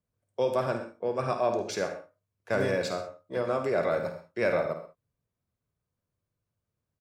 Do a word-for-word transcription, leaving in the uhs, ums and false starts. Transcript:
oo vähän, oo vähän avuksi ja käy jeesaa. Nämä on vieraita, vieraita